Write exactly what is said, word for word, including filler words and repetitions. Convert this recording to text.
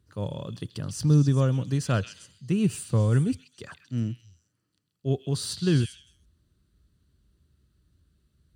ska dricka en smoothie varje morgon. Det är så här, det är för mycket. Mm. Och, och slut